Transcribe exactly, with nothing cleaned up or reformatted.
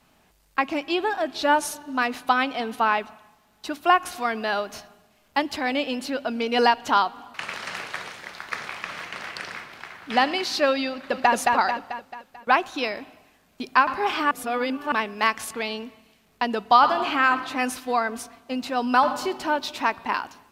I can even adjust my Find M five to flex phone mode and turn it into a mini laptop. Let me show you the best part. Right here, the upper half absorbs my Mac screen, and the bottom half transforms into a multi-touch trackpad.